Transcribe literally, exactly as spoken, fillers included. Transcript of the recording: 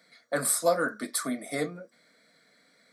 and fluttered between him